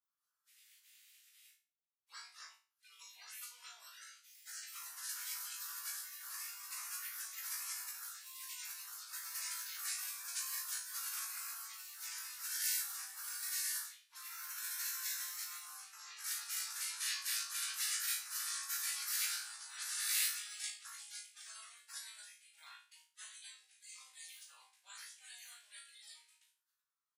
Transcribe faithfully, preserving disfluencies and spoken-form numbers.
여기는 의혹의 수도 워싱턴에서 보내드리는